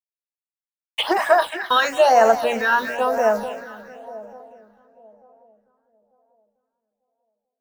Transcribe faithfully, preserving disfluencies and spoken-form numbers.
Pois é, ela aprendeu a lição dela.